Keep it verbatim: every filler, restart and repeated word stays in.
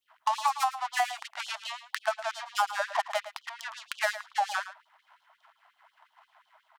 All along the way to the unique of the mother had been tenderly cared for.